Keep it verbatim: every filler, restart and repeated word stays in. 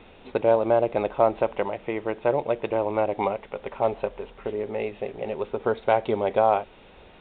The Dial-O-Matic and the Concept are my favorites. I don't like the Dial-O-Matic much, but the Concept is pretty amazing, and it was the first vacuum I got.